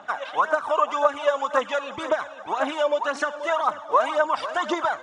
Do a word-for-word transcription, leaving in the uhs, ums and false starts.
وتخرج وهي متجلببة وهي متسترة وهي محتجبة.